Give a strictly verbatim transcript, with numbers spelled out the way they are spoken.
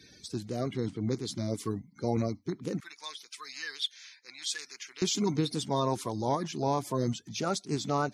So this downturn has been with us now for going on, getting pretty close to three years. And you say the traditional business model for large law firms just is not